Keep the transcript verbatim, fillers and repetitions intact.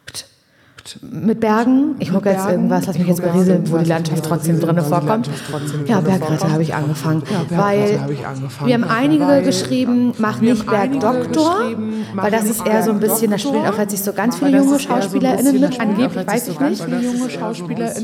mit Bergen. Ich gucke jetzt irgendwas, lass mich jetzt berieseln, wo die Landschaft trotzdem drin vorkommt. Ja, Bergretter habe ich angefangen. Weil wir haben einige geschrieben, mach nicht Bergdoktor, weil das ist eher so ein bisschen, da spielen auch jetzt nicht so ganz viele junge SchauspielerInnen mit, angeblich, weiß ich nicht.